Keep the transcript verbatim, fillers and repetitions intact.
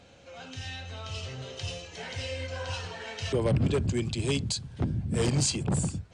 We have admitted twenty-eight uh, initiates